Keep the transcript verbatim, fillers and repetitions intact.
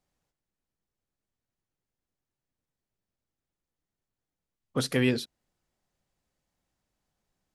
Pues qué bien.